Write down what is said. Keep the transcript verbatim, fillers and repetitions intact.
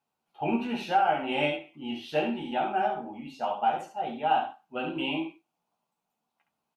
同治十二年，以审理杨乃武与小白菜一案闻名。